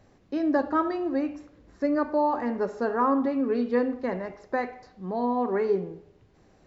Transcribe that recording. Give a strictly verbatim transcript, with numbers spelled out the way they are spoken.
In the coming weeks, Singapore and the surrounding region can expect more rain